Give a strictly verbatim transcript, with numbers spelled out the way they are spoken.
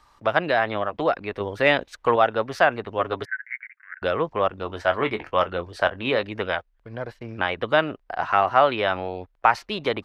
Bahkan nggak hanya orang tua gitu, maksudnya keluarga besar gitu, keluarga besar dia jadi keluarga lu, keluarga besar lu jadi keluarga besar dia gitu kan. Bener sih. Nah itu kan hal-hal yang pasti jadi